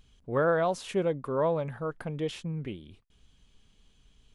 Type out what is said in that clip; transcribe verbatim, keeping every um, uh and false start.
Where else should a girl in her condition be?